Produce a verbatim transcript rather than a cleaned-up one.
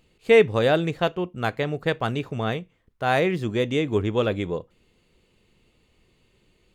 সেই ভয়াল নিশাটোত নাকে মুখে পানী সুমাই তাইৰ যোগেদিয়েই গঢ়িব লাগিব